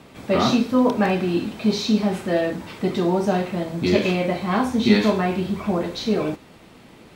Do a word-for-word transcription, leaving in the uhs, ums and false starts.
But right. she thought maybe, because she has the, the doors open yes. to air the house, and she yes. thought maybe he caught a chill.